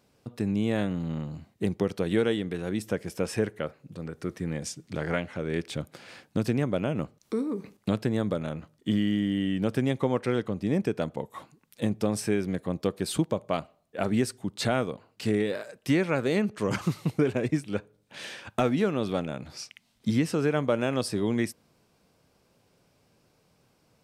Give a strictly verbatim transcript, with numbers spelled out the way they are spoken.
Tenían en Puerto Ayora y en Bellavista, que está cerca, donde tú tienes la granja, de hecho, no tenían banano. Uh. No tenían banano. Y no tenían cómo traer el continente tampoco. Entonces me contó que su papá había escuchado que tierra adentro de la isla había unos bananos. Y esos eran bananos según la historia